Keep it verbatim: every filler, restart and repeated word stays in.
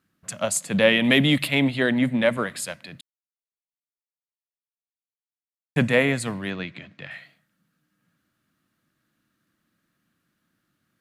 to us today. And maybe you came here and you've never accepted Jesus. Today is a really good day.